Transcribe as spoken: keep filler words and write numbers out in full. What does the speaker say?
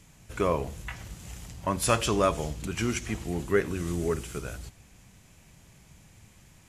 go on such a level, the Jewish people were greatly rewarded for that.